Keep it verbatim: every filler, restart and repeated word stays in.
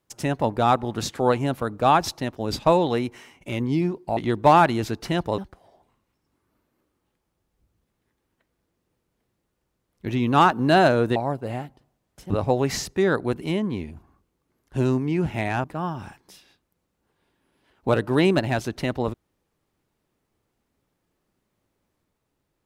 temple, God will destroy him, for God's temple is holy, and you, your body is a temple. Or do you not know that you are that temple, the Holy Spirit within you, whom you have God? What agreement has the temple of